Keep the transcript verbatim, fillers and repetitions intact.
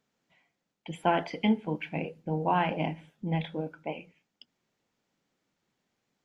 decide to infiltrate the Y S network base.